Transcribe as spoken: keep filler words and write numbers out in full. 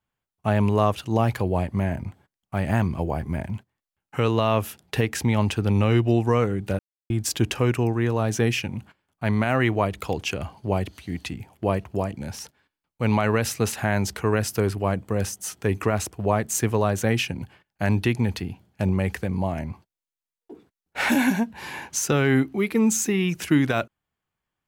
I am loved like a white man. I am a white man. Her love takes me onto the noble road that leads to total realization. I marry white culture, white beauty, white whiteness. When my restless hands caress those white breasts, they grasp white civilization and dignity and make them mine. So we can see through that